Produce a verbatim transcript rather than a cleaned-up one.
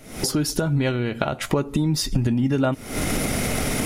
Ausrüster mehrerer Radsportteams in den Niederlanden